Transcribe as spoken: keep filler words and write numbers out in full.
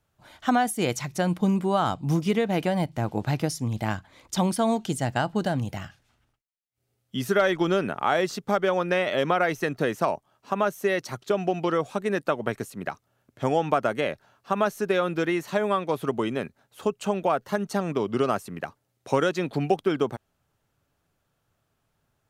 하마스의 작전 본부와 무기를 발견했다고 밝혔습니다. 정성욱 기자가 보도합니다. 이스라엘군은 알시파 병원 내 엠알아이 센터에서 하마스의 작전 본부를 확인했다고 밝혔습니다. 병원 바닥에 하마스 대원들이 사용한 것으로 보이는 소총과 탄창도 늘어났습니다. 버려진 군복들도 발...